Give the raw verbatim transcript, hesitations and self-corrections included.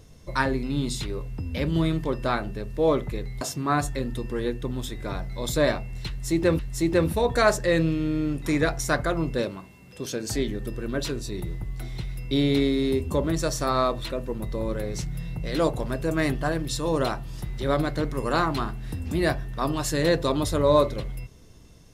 al inicio es muy importante porque estás más en tu proyecto musical. O sea, si te, si te enfocas en tirar, sacar un tema, tu sencillo, tu primer sencillo, y comienzas a buscar promotores, eh, loco, méteme en tal emisora, llévame a tal programa, mira, vamos a hacer esto, vamos a hacer lo otro.